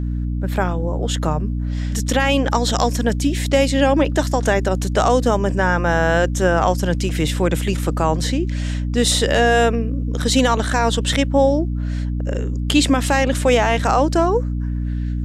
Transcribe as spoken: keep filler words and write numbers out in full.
mevrouw Oskam. De trein als alternatief deze zomer. Ik dacht altijd dat de auto met name het alternatief is voor de vliegvakantie. Dus um, gezien alle chaos op Schiphol, uh, kies maar veilig voor je eigen auto.